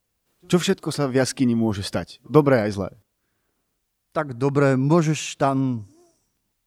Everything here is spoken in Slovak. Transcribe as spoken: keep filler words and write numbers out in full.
Čo všetko sa v jaskyni môže stať? Dobré aj zlé. Tak dobre, môžeš tam